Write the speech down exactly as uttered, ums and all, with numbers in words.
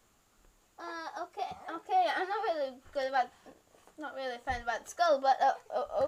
Uh, okay, okay, I'm not really good about, not really a fan about Skull, but, uh, oh,